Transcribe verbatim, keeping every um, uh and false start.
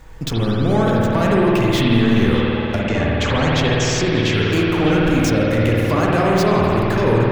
To learn more and find a location near you. Again, try Jet's signature eight-corner pizza and get five dollars off with code